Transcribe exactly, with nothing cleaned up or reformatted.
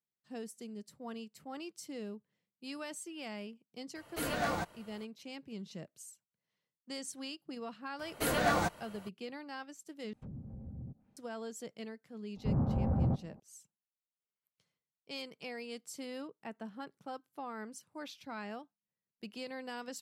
hosting the twenty twenty-two U S E A Intercollegiate Eventing Championships. This week, we will highlight results of the Beginner Novice Division as well as the Intercollegiate Championships. In Area two at the Hunt Club Farms Horse Trial, Beginner Novice